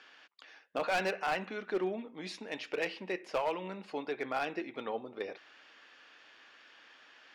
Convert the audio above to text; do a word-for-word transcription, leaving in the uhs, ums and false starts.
Nach einer Einbürgerung müssen entsprechende Zahlungen von der Gemeinde übernommen werden.